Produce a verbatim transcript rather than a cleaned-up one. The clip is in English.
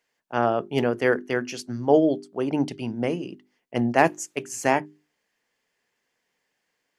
Uh, you know, they're they're just molds waiting to be made, and that's exact